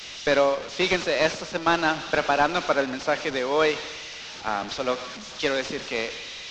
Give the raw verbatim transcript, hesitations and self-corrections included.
Pero fíjense, esta semana, preparando para el mensaje de hoy, um, solo quiero decir que